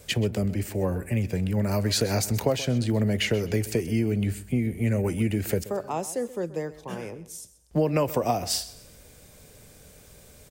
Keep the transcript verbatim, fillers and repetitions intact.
with them before anything. You want to obviously ask them questions. You want to make sure that they fit you and you you, you know what you do fits. For us or for their clients? Well, no, for us.